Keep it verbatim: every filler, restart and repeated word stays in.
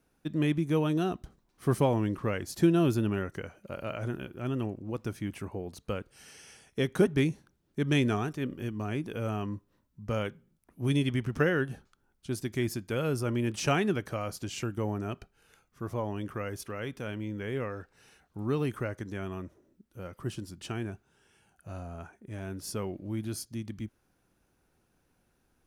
it may be going up for following Christ. Who knows in America? I, I don't I don't know what the future holds, but it could be. It may not. It, it might. Um, but we need to be prepared just in case it does. I mean, in China, the cost is sure going up for following Christ, right? I mean, they are really cracking down on uh, Christians in China. Uh, and so we just need to be